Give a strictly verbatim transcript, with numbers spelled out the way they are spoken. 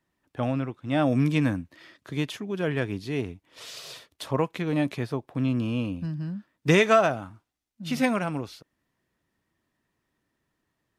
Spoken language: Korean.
병원으로 그냥 옮기는 그게 출구 전략이지 저렇게 그냥 계속 본인이 음흠. 내가 희생을 함으로써